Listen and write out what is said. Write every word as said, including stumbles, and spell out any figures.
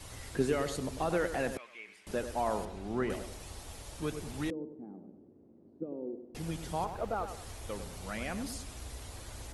because there are some other N F L games that are real, with real talent. So can we talk about the Rams?